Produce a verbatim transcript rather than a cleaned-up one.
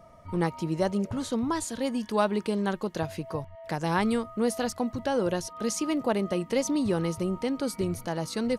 una actividad incluso más redituable que el narcotráfico. Cada año, nuestras computadoras reciben cuarenta y tres millones de intentos de instalación de